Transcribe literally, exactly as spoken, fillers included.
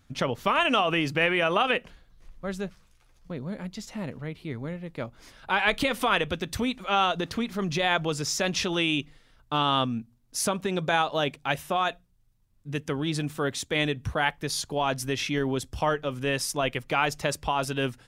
In trouble finding all these, baby. I love it. Where's the... Wait, where? I just had it right here. Where did it go? I, I can't find it, but the tweet uh, the tweet from Jab was essentially um, something about, like, I thought that the reason for expanded practice squads this year was part of this, like, if guys test positive